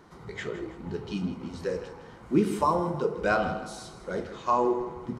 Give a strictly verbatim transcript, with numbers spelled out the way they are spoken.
actually, the key is that we found the balance, right? How